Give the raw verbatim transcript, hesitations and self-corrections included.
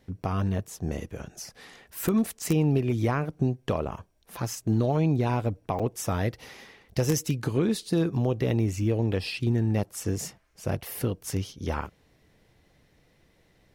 Bahnnetz Melbournes. fünfzehn Milliarden Dollar, fast neun Jahre Bauzeit. Das ist die größte Modernisierung des Schienennetzes seit vierzig Jahren.